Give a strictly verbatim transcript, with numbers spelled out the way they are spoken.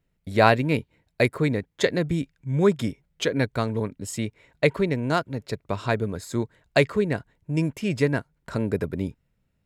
ꯌꯥꯔꯤꯉꯩ ꯑꯩꯈꯣꯏꯅ ꯆꯠꯅꯕꯤ ꯃꯣꯏꯒꯤ ꯆꯠꯅ ꯀꯥꯡꯂꯣꯟ ꯑꯁꯤ ꯑꯩꯈꯣꯏꯅ ꯉꯥꯛꯅ ꯆꯠꯄ ꯍꯥꯏꯕꯃꯁꯨ ꯑꯩꯈꯣꯏꯅ ꯅꯤꯡꯊꯤꯖꯅ ꯈꯪꯒꯗꯕꯅꯤ꯫